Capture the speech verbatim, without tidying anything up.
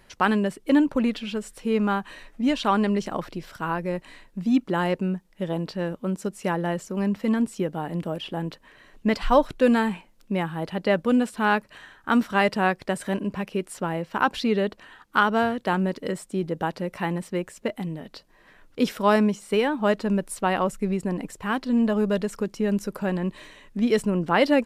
Spannendes innenpolitisches Thema. Wir schauen nämlich auf die Frage, wie bleiben Rente und Sozialleistungen finanzierbar in Deutschland? Mit hauchdünner Mehrheit hat der Bundestag am Freitag das Rentenpaket zwei verabschiedet, aber damit ist die Debatte keineswegs beendet. Ich freue mich sehr, heute mit zwei ausgewiesenen Expertinnen darüber diskutieren zu können, wie es nun weitergeht